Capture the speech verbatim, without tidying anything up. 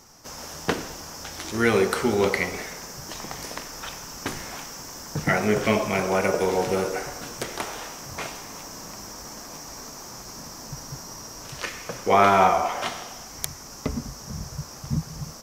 Really cool looking. Alright, let me bump my light up a little bit. Wow.